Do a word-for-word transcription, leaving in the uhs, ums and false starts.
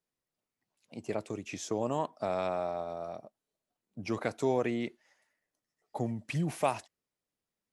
i tiratori ci sono, uh, giocatori con più fatti